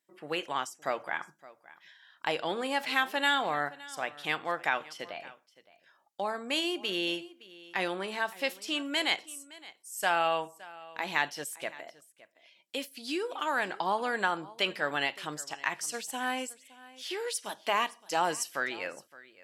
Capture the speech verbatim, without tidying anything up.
weight loss program. I only have half an hour, so I can't work out today. Or maybe I only have fifteen minutes, so I had to skip it. If you are an all or none thinker when it comes to exercise, here's what that does for you.